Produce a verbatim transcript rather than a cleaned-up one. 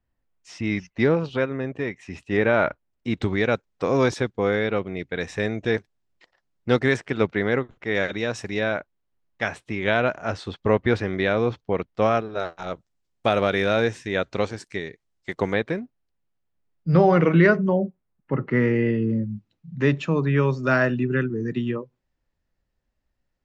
Si Dios realmente existiera y tuviera todo ese poder omnipresente, ¿no crees que lo primero que haría sería castigar a sus propios enviados por todas las barbaridades y atroces que, que cometen? No, en realidad no, porque de hecho Dios da el libre albedrío